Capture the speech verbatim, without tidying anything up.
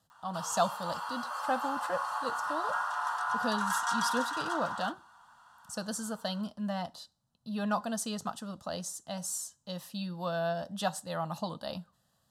on a self-elected travel trip, let's call it, because you still have to get your work done. So this is a thing in that you're not going to see as much of the place as if you were just there on a holiday.